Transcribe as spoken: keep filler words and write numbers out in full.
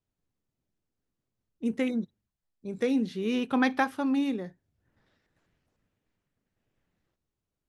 Entendi, entendi. E como é que tá a família?